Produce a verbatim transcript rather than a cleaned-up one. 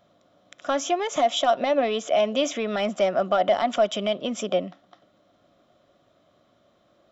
Consumers have short memories, and this reminds them about the unfortunate incident.